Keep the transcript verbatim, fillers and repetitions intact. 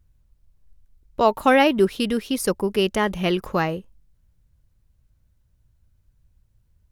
পখৰাই দুষি দুষি চকুকেইটা ঢেল খুৱাই